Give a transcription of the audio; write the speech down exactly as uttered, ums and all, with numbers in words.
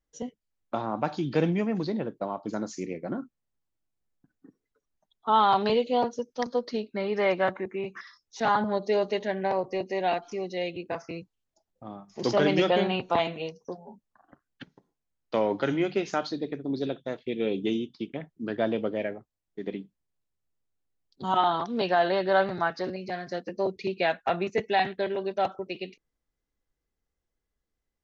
से। हाँ, बाकी गर्मियों में मुझे नहीं लगता वहां पे जाना सही रहेगा ना। हाँ मेरे ख्याल से तो तो ठीक नहीं रहेगा, क्योंकि शाम होते होते ठंडा होते होते रात ही हो जाएगी काफी। हाँ, तो उस समय गर्मियों के निकल नहीं पाएंगे तो। तो गर्मियों के हिसाब से देखे तो मुझे लगता है फिर यही ठीक है, मेघालय वगैरह का, इधर ही। हाँ मेघालय, अगर आप हिमाचल नहीं जाना चाहते तो ठीक है, आप अभी से प्लान कर लोगे तो आपको टिकट